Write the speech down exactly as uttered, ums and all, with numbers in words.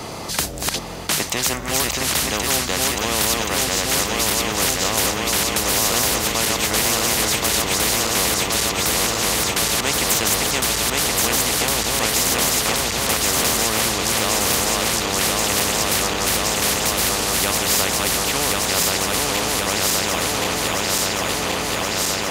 It is important to note that the oil spread that generates U S dollars by the trading leaders by the trading leaders to make it significant, to make it when the oil price is significant, there are more U S dollars going on the other side by the